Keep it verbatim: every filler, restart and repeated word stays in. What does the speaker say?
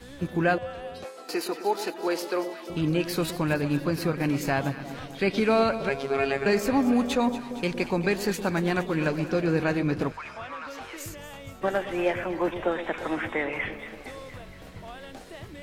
vinculado proceso por secuestro y nexos con la delincuencia organizada. Regidora, regidora, le agradecemos mucho el que converse esta mañana con el auditorio de Radio Metrópoli. Buenos días, un gusto estar con ustedes.